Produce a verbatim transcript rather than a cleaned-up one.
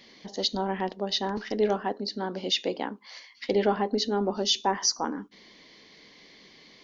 ازش ناراحت باشم خیلی راحت میتونم بهش بگم، خیلی راحت میتونم باهاش بحث کنم.